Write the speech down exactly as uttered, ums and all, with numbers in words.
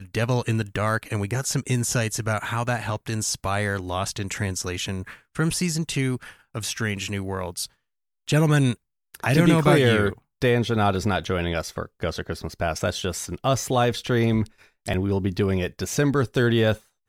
Devil in the Dark, and we got some insights about how that helped inspire Lost in Translation from season two of Strange New Worlds. Gentlemen, I don't know clear, about you. Dan Janot is not joining us for Ghost of Christmas Past. That's just an us live stream, and we will be doing it December thirtieth